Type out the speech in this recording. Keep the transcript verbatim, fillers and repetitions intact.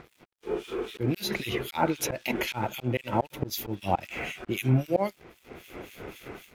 Genüsslich radelte Eckhart an den Autos vorbei, die im